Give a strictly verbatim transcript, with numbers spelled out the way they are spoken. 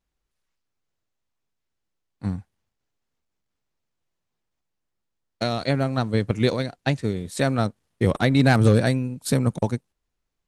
Ừ. Ờ, em đang làm về vật liệu anh ạ. Anh thử xem là kiểu anh đi làm rồi anh xem là có cái